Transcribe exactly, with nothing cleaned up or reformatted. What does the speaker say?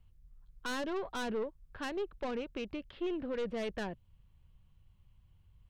আরও আরও খানিক পরে পেটে খিল ধরে যায় তার।